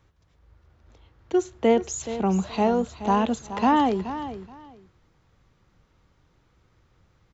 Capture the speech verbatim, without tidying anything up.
Two steps from hell star sky.